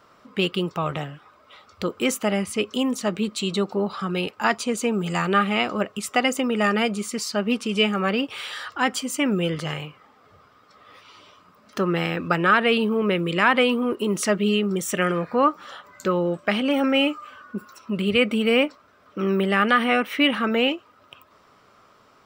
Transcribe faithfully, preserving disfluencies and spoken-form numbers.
Baking powder. तो इस तरह से इन सभी चीज़ों को हमें अच्छे से मिलाना है और इस तरह से मिलाना है जिससे सभी चीज़ें हमारी अच्छे से मिल जाएं। तो मैं बना रही हूँ, मैं मिला रही हूँ इन सभी मिश्रणों को। तो पहले हमें धीरे धीरे मिलाना है और फिर हमें